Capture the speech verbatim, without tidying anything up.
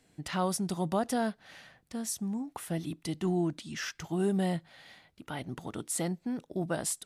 Tausend Roboter, das Moog-verliebte Duo, die Ströme, die beiden Produzenten Oberst